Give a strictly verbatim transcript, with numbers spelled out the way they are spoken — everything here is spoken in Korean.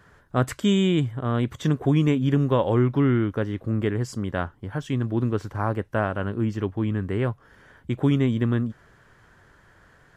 아, 특히 어, 이 부친은 고인의 이름과 얼굴까지 공개를 했습니다. 예, 할 수 있는 모든 것을 다 하겠다라는 의지로 보이는데요. 이 고인의 이름은